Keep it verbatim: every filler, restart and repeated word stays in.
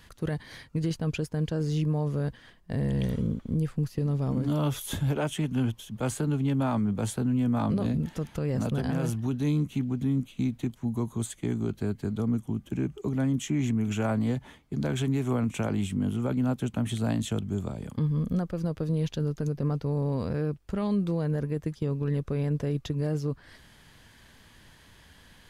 które gdzieś tam przez ten czas zimowy nie funkcjonowały? No raczej basenów nie mamy, basenu nie mamy. No, to, to jasne. Natomiast ale... budynki, budynki typu Gokowskiego, te, te domy kultury, ograniczyliśmy grzanie, jednakże nie wyłączaliśmy, z uwagi na to, że tam się zajęcia odbywają. Mhm. Na pewno pewnie jeszcze do tego tematu prądu, energetyki ogólnie pojętej, czy gazu.